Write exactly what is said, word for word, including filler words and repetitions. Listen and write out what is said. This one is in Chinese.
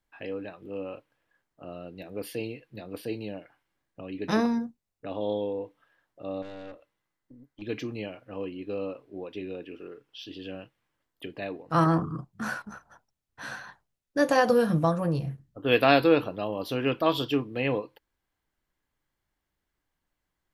还有两个呃两个 C 两个 senior， 然后一个 junior，、嗯、然后呃一个 junior， 然后一个我这个就是实习生就带我嘛。啊，那大家都会很帮助你。对，大家都会很帮我，所以就当时就没有